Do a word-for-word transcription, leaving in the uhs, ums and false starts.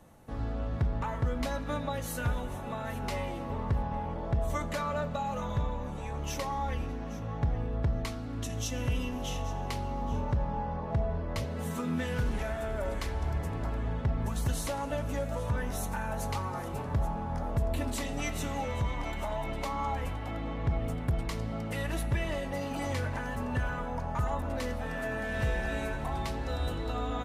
I remember myself, my name, forgot about all you tried to change. Familiar was the sound of your voice as I continue to walk on by. It has been a year and now I'm living